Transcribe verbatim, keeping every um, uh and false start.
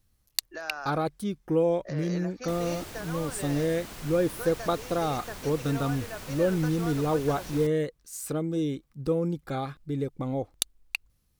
Arati klo min ka no sange loi fe patra o dandam lon ni mi lawa ye srame donika bile pango